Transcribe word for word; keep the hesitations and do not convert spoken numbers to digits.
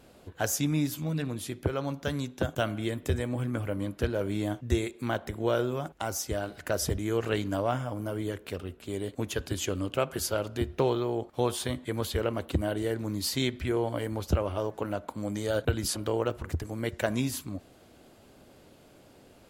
Asimismo, en el municipio de La Montañita también tenemos el mejoramiento de la vía de Mateguadua hacia el caserío Reina Baja, una vía que requiere mucha atención. Nosotros, a pesar de todo, José, hemos tenido la maquinaria del municipio, hemos trabajado con la comunidad realizando obras porque tengo un mecanismo